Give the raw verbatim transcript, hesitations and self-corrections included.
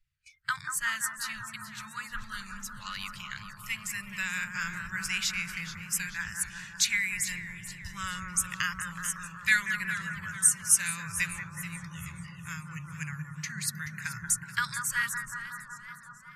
Elton says to enjoy the blooms while you can. Things in the um, Rosaceae family, so that's cherries and plums and apples, they're only going to bloom once, so they won't, they won't bloom uh, when, when our true spring comes. Elton says